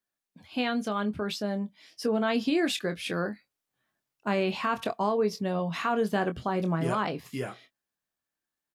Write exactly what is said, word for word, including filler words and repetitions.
hands-on person. So when I hear scripture, I have to always know, how does that apply to my yeah, life? Yeah.